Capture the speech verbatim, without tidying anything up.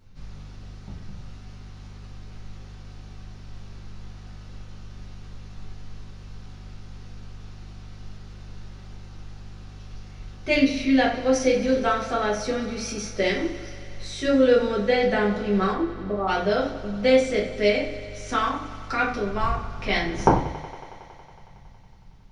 Telle fut la procédure d'installation du système sur le modèle d'imprimante Brother D C P cent quatre-vingt-quinze.